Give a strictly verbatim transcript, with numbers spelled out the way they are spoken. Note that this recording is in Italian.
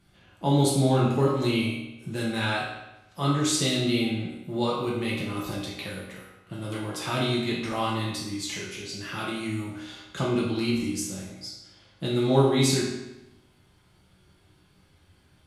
Almost more importantly than that, understanding what would make an authentic character. In other words, how do you get drawn into these churches and how do you come to believe these things? And the more research